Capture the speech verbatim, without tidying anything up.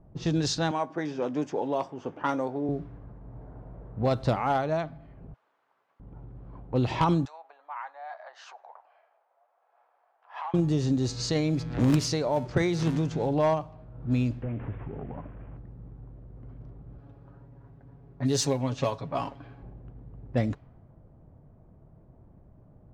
In Islam, our praises are due to Allah subhanahu wa ta'ala. Walhamdu bil-ma'na al-shukr. Hamd is in the same, when we say all praises are due to Allah, mean thankful to Allah. And this is what I want to talk about. Thank you.